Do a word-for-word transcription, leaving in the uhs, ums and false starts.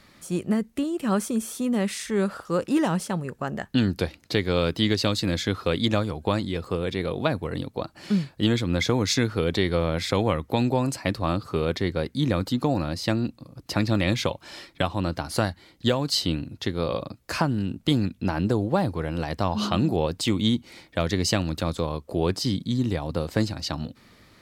那第一条信息呢是和医疗项目有关的。嗯，对，这个第一个消息呢是和医疗有关，也和这个外国人有关。嗯，因为什么呢？首尔市和这个首尔观光财团和这个医疗机构呢相强强联手，然后呢打算邀请这个看病难的外国人来到韩国就医，然后这个项目叫做国际医疗的分享项目。